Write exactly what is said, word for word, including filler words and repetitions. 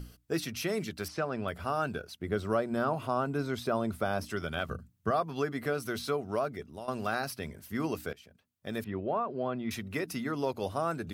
They should change it to selling like Hondas, because right now, Hondas are selling faster than ever. Probably because they're so rugged, long-lasting, and fuel-efficient. And if you want one, you should get to your local Honda